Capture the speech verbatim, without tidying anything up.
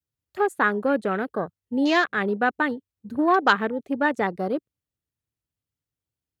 ସାଙ୍ଗ ଜଣକ ନିଆଁ ଆଣିବା ପାଇଁ ଧୂଆଁ ବାହାରୁଥିବା ଜାଗାରେ